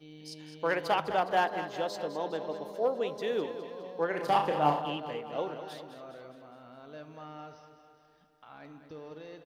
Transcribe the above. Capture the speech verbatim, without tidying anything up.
We're going to talk about that in just a moment, but before we do, we're going to talk about eBay Motors.